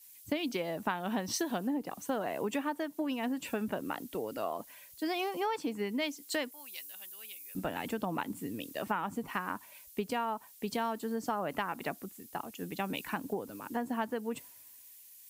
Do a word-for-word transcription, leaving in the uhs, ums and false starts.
陈雨洁反而很适合那个角色耶，我觉得她这部应该是圈粉蛮多的哦，就是因为因为其实那这部演的很多演员本来就都蛮知名的，反而是她比较比较就是稍微大家比较不知道，就是比较没看过的嘛，但是她这部